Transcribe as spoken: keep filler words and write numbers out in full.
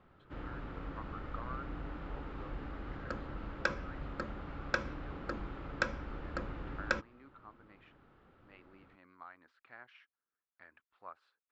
Entirely new combination may leave him minus cash and plus